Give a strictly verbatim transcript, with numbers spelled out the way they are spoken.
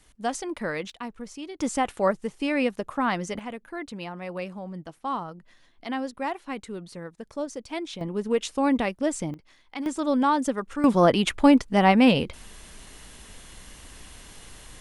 Thus encouraged, I proceeded to set forth the theory of the crime as it had occurred to me on my way home in the fog, and I was gratified to observe the close attention with which Thorndyke listened, and his little nods of approval at each point that I made.